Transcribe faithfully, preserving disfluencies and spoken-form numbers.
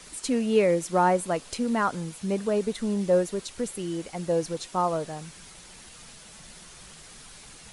These two years rise like two mountains midway between those which precede and those which follow them.